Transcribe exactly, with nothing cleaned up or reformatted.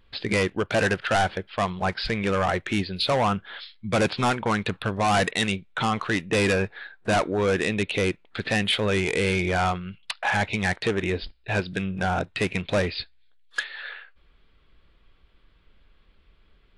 investigate repetitive traffic from like singular I Ps and so on, but it's not going to provide any concrete data that would indicate potentially a um, hacking activity has, has been uh, taking place.